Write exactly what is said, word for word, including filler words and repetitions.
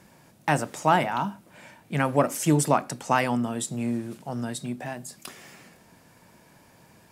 as a player, you know, what it feels like to play on those new on those new pads?